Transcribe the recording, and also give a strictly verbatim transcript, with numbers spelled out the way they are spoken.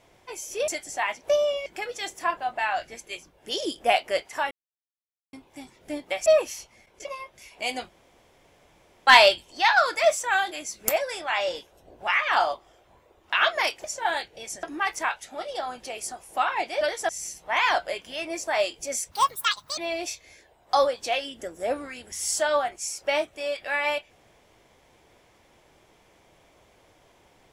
Shit, synthesize. Can we just talk about just this beat, that guitar? That's it. And the, like, yo, this song is really like, wow. I'm like, this song is my top twenty on J so far. This, this is a slap. Again, it's like just finish. O and J delivery was so unexpected, right?